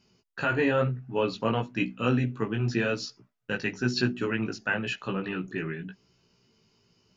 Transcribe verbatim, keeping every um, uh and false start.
Cagayan was one of the early provincias that existed during the Spanish colonial period.